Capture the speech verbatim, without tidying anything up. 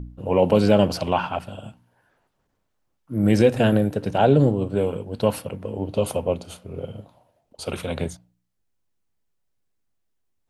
ولو باظت انا بصلحها. فميزتها يعني انت بتتعلم وب- وبتوفر وبتوفر برضه في مصاريف الاجازه.